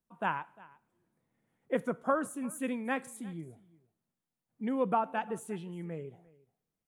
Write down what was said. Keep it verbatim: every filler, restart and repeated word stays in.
that if the person sitting next to you knew about that decision you made?